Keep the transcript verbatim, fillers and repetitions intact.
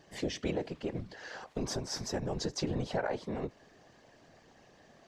vier Spiele gegeben. Und sonst, sonst werden wir unsere Ziele nicht erreichen. Und